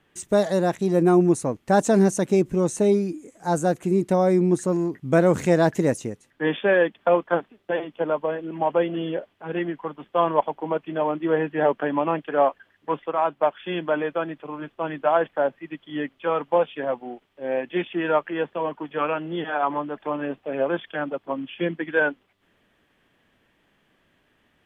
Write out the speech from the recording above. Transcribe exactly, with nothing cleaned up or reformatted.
سوپای عێراقی لە ناو مووسڵ تا چەند هەسەکەی پرۆسەی ئازادکردنی تەواوی مووسڵ بەرەو خێراتر ئەچێت؟ پێشەیەک ئەو تەنسیقی کە لە مابەینی هەرێمی کوردستان و حکوومەتی ناوەندی و هێزی هاوپەیمانان کرا بۆ سرعت بەخشی بە لێدانی تروریستانی داعش تاسیرێکی یەکجار باشی هەبوو. جێشی عێراقی ئێستا وەکو جاران نییە، ئەمان دەتوانێت ئێستا هێرش بکەن، دەتوانن شوێن بگرن.